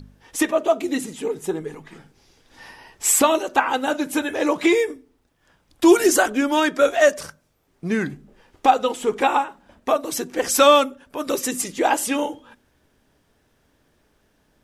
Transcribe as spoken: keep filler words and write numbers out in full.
C'est pas toi qui décides sur le Tselem Elohim. Sans la ta'ana de Tselem Elohim, tous les arguments ils peuvent être nuls. Pas dans ce cas, pas dans cette personne, pas dans cette situation.